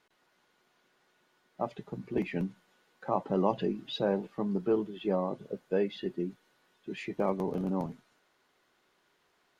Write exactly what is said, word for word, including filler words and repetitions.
After completion, "Karpelotti" sailed from the builder's yard at Bay City to Chicago, Illinois.